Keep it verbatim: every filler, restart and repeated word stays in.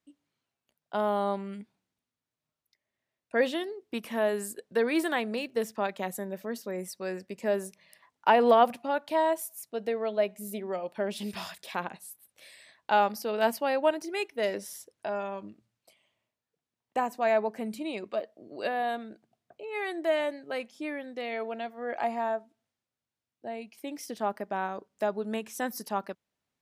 um Persian, because the reason I made this podcast in the first place was because I loved podcasts, but there were like zero Persian podcasts. Um, so that's why I wanted to make this. Um, that's why I will continue. But um, here and then, like here and there, whenever I have like things to talk about that would make sense to talk about.